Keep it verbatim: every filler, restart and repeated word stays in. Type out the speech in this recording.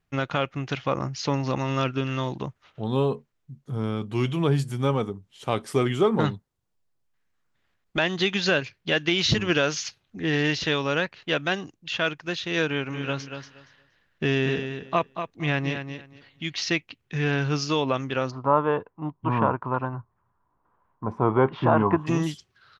Carpenter falan son zamanlarda ünlü oldu. Onu e, duydum da hiç dinlemedim. Şarkıları güzel mi Heh, onun? bence güzel. Ya değişir Hmm. biraz e, şey olarak. Ya ben şarkıda şey arıyorum biraz. E, up yani yüksek e, hızlı olan biraz daha ve mutlu Hmm. şarkılar hani. Mesela rap dinliyor Şarkı dinley musunuz?